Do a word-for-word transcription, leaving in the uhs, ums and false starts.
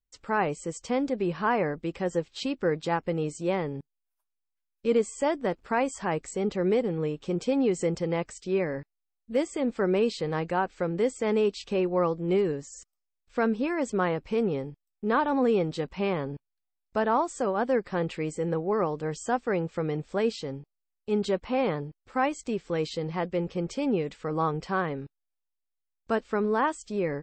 prices tend to be higher because of cheaper Japanese yen. It is said that price hikes intermittently continues into next year. This information I got from this N H K World News. From here is my opinion. Not only in Japan, but also other countries in the world are suffering from inflation. In Japan, price deflation had been continued for a long time. But from last year,